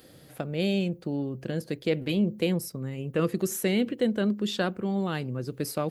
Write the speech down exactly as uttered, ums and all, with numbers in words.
o trânsito aqui é bem intenso, né? Então eu fico sempre tentando puxar para o online, mas o pessoal